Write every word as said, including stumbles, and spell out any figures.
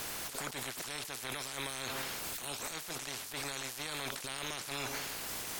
gute Gespräch, dass wir noch einmal auch öffentlich signalisieren und klar machen,